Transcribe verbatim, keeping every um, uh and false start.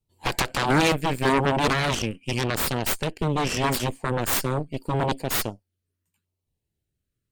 A Catalunha viveu uma miragem em relação às tecnologias de informação e comunicação.